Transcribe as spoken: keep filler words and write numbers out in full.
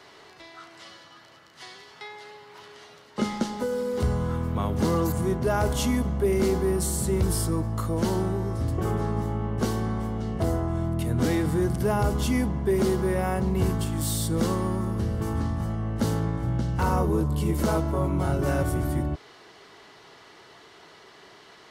My world without you, baby, seems so cold. Can't live without you, baby, I need you so. I would give up on my life if you